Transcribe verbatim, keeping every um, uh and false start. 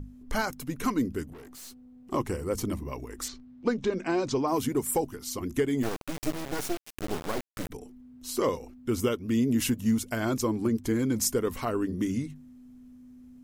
Path to becoming bigwigs. Okay, that's enough about wigs. LinkedIn Ads allows you to focus on getting your B two B message to the right people. So, does that mean you should use ads on LinkedIn instead of hiring me?